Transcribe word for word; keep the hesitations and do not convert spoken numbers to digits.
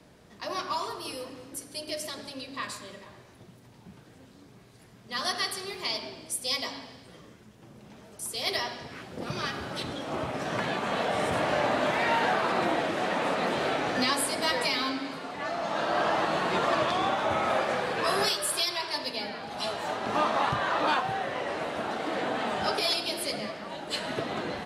I want all of you to think of something you're passionate about. Now that that's in your head, stand up. Stand up. Come on. Now sit back down. Oh wait, stand back up again. Okay, you can sit down.